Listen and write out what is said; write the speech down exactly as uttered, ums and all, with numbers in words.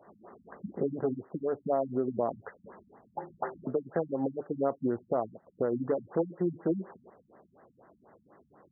into the four sides of the box. So that's kind of marking up your stock. So you've got four pieces.